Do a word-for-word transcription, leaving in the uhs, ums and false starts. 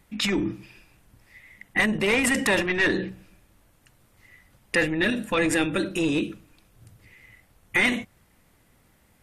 Q, and there is a terminal, terminal for example A, and